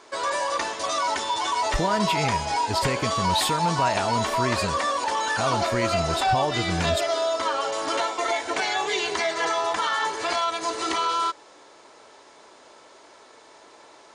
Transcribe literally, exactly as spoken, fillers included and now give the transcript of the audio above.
Plunge In is taken from a sermon by Alan Friesen. Alan Friesen was called to the ministry.